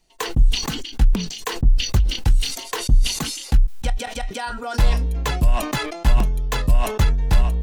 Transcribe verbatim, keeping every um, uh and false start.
Yeah, yeah, yeah, yeah, running. Uh, uh, uh, uh.